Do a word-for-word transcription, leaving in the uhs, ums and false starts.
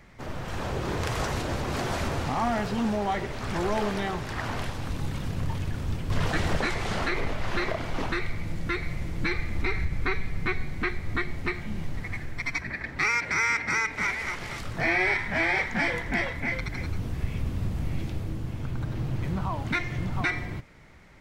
All right, it's a little more like it. We're rolling now. In the hole. In the hole.